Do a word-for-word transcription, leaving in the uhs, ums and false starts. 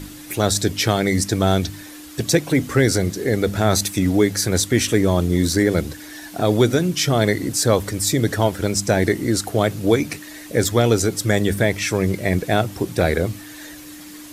Flustered Chinese demand, particularly present in the past few weeks and especially on New Zealand. Uh, within China itself, consumer confidence data is quite weak, as well as its manufacturing and output data.